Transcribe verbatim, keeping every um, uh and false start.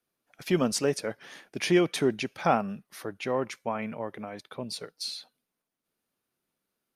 A few months later, the trio toured Japan for George Wein organized concerts.